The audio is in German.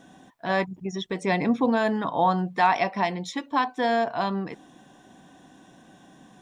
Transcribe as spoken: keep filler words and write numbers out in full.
äh, diese speziellen Impfungen. Und da er keinen Chip hatte, ähm,